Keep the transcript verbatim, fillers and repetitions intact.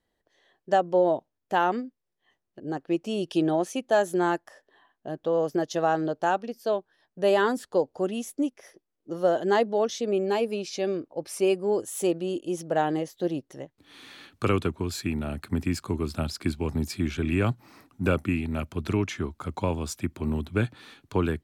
da bo tam na kmetiji, ki nosi ta znak, to označevalno tablico, dejansko koristnik v najboljšem in najvišjem obsegu sebi izbrane storitve. Prav tako si na Kmetijsko-gozdarski zbornici želijo, da bi na področju kakovosti ponudbe, poleg